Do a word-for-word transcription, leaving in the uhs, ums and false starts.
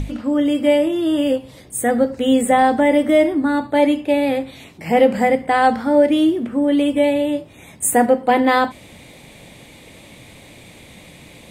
भूल गए सब पिज्जा बर्गर माँ पर के घर भरता भौरी भूल गए सब पना